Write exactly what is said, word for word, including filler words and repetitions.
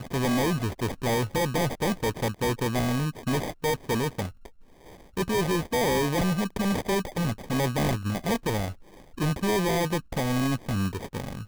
to the Major's display her best efforts had voted a neat, misfortful effect. It was as though one had come straight out from a Wagner opera into a rather tiny thunderstorm.